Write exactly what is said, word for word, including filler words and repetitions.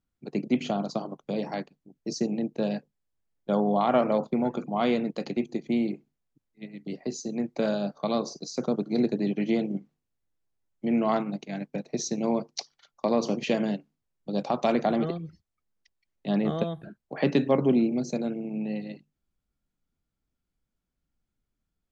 ما تكدبش على صاحبك في اي حاجه، بحيث ان انت لو عرف لو في موقف معين انت كدبت فيه، بيحس ان انت خلاص الثقه بتقل تدريجيا منه عنك يعني، فتحس ان هو خلاص مفيش امان، بقى يتحط عليك علامه. اه. يعني انت اه. وحته برضو مثلا